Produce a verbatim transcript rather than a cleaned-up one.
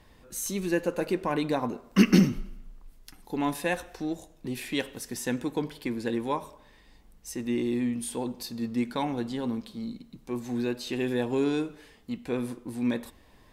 Si vous êtes attaqué par les gardes, comment faire pour les fuir? Parce que c'est un peu compliqué, vous allez voir. C'est des, une sorte, c'est des décans, on va dire, donc ils, ils peuvent vous attirer vers eux, ils peuvent vous mettre